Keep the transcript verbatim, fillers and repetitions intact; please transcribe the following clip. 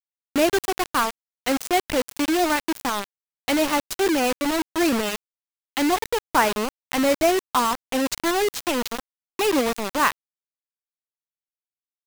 Neighbors at the house instead paid studio rent and salary, and they had two maids and then three maids, and most of fighting, and their days off and eternally changing, Mabel was a wreck.